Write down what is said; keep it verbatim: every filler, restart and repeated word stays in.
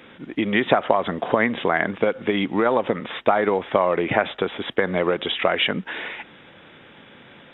in New South Wales and Queensland that the relevant state authority has to suspend their registration.